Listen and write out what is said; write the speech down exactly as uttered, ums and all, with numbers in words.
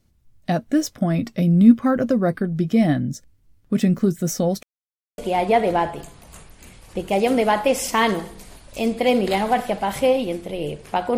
At this point, a new part of the record begins, which includes the sole que haya debate, de que haya un debate sano entre Emiliano García Paje y entre Paco